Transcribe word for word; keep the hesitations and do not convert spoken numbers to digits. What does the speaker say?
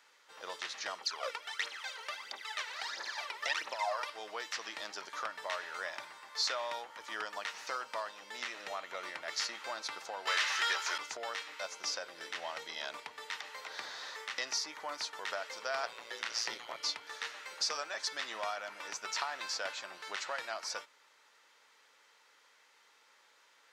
it'll just jump to it. End bar will wait till the ends of the current bar you're in. So if you're in like the third bar and you immediately want to go to your next sequence before waiting to get through the fourth, that's the setting that you want to be in. In sequence, we're back to that, in the sequence. So the next menu item is the timing section, which right now it's set